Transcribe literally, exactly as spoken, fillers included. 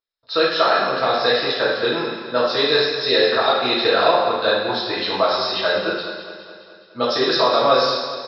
Zeugschein und tatsächlich stand drin Mercedes C L K G T R und dann wusste ich, um was es sich handelt. Mercedes war damals